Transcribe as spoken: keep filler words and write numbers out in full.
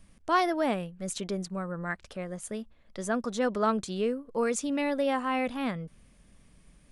"By the way," Mister Dinsmore remarked carelessly, "does Uncle Joe belong to you, or is he merely a hired hand?"